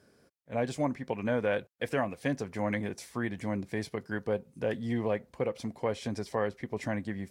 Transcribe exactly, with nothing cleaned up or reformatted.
And I just wanted people to know that if they're on the fence of joining, it's free to join the Facebook group, but that you like put up some questions as far as people trying to give you